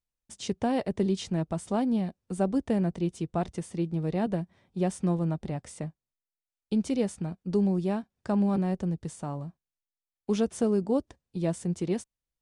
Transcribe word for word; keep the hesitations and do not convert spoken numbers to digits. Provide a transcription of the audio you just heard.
Читая это личное послание, забытое на третьей парте среднего ряда, я снова напрягся. Интересно, думал я, кому она это написала. Уже целый год я с интересом